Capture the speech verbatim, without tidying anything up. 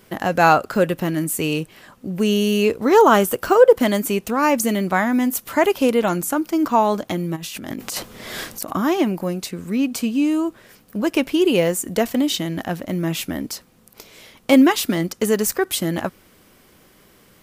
about codependency, we realize that codependency thrives in environments predicated on something called enmeshment. So I am going to read to you Wikipedia's definition of enmeshment. Enmeshment is a description of